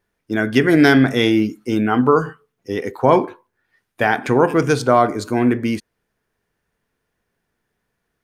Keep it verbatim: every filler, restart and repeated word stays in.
you know, giving them a, a number, a, a quote that to work with this dog is going to be